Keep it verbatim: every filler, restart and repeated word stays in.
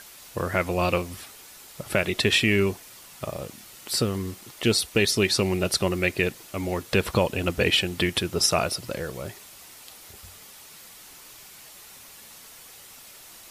or have a lot of fatty tissue. Uh, some just basically someone that's going to make it a more difficult intubation due to the size of the airway.